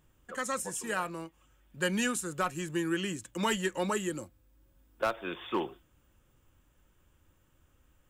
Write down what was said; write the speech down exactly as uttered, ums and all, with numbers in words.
Kasa Sisiano, the news is that he's been released. That is so.